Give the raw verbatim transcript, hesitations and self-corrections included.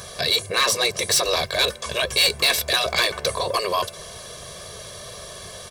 है राजनैतिक सल्लाहकार र ए एफ एल आयुक्तको अनुभव।